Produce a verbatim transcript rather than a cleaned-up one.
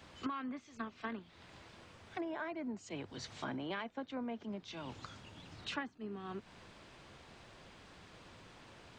Mom, this is not funny. Honey, I didn't say it was funny. I thought you were making a joke. Trust me, Mom.